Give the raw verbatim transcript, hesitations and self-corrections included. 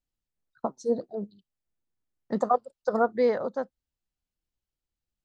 خطير أوي. أنت برضه كنت مربي قطط؟